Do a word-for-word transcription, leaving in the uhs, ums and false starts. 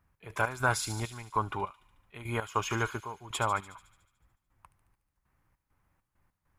Eta ez da sinesmen kontua, egia soziologiko hutsa baino.